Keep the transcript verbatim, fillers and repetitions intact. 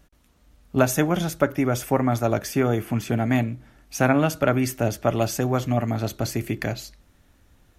Les seues respectives formes d'elecció i funcionament seran les previstes per les seues normes específiques.